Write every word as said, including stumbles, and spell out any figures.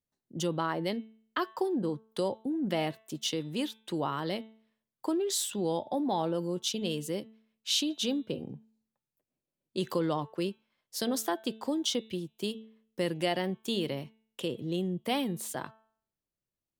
Joe Biden ha condotto un vertice virtuale con il suo omologo cinese Xi Jinping. I colloqui sono stati concepiti per garantire che l'intensa